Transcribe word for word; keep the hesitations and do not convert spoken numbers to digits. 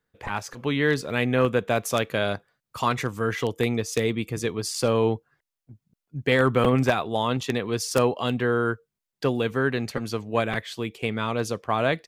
past couple years. And I know that that's like a controversial thing to say because it was so bare bones at launch and it was so under delivered in terms of what actually came out as a product.